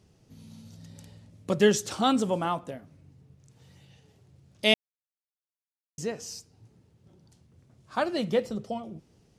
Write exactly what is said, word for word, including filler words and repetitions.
But there's tons of them out there. And they exist. How did they get to the point